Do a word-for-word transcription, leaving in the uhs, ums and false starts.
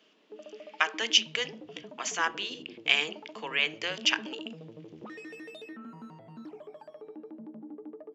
butter chicken, wasabi, and coriander chutney.